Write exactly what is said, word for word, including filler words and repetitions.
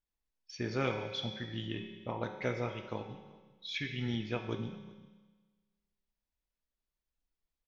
Ses œuvres sont publiées par la Casa Ricordi, Suvini Zerboni.